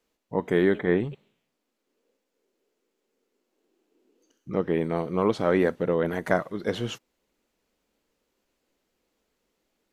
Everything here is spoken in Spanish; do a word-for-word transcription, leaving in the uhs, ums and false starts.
Ok, ok. Ok, no, no lo sabía, pero ven acá. Eso es